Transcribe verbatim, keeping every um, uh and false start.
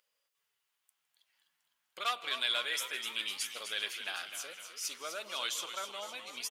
Proprio nella veste di ministro delle finanze si guadagnò il soprannome di